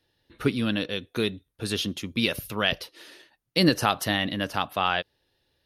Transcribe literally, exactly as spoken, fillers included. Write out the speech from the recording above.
put you in a, a good position to be a threat in the top ten, in the top five.